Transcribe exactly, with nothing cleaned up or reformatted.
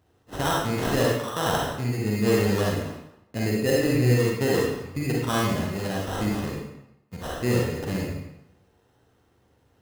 Stop instead class into the middle level, and the designated code to define them in that function. That's the thing.